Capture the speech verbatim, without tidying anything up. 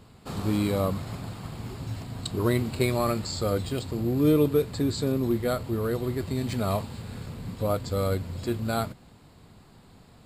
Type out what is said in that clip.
The um, the rain came on us uh, just a little bit too soon. We got we were able to get the engine out, but uh, did not